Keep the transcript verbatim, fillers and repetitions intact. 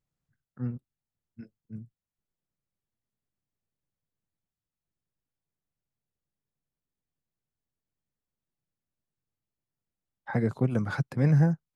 مم. مم. حاجة كل ما خدت منها